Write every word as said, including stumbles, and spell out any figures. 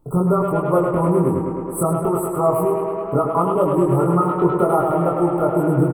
खण्ड football tournament सन्तोष trophy र अन्य लिगहरूमा उत्तराखण्डको प्रतिनिधित्व